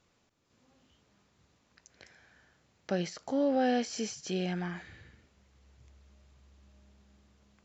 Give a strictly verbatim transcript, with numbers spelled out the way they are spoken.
поисковая система